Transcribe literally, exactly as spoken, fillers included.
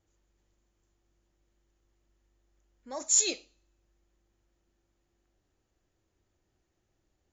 молчи